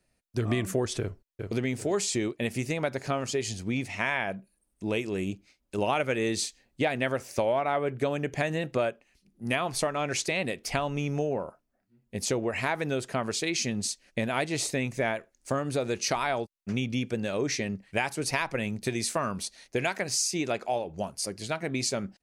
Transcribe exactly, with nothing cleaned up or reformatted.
They're being um, forced to. Yeah. Well, they're being forced to. And if you think about the conversations we've had lately, a lot of it is, yeah, I never thought I would go independent, but now I'm starting to understand it. Tell me more. And so we're having those conversations. And I just think that firms are the child knee deep in the ocean. That's what's happening to these firms. They're not going to see it like all at once. Like there's not going to be some